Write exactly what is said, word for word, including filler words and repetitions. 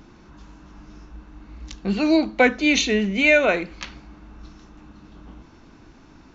звук потише сделай